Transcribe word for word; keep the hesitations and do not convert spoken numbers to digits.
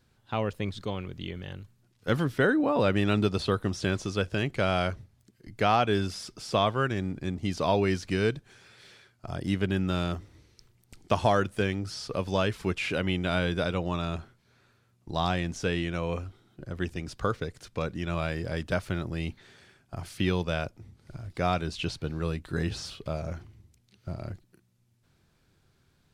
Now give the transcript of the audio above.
How are things going with you, man? Ever very well. I mean, under the circumstances, I think uh, God is sovereign and, and he's always good, uh, even in the the hard things of life, which, I mean, I, I don't want to lie and say, you know, everything's perfect, but, you know, I, I definitely uh, feel that uh, God has just been really grace, uh, uh,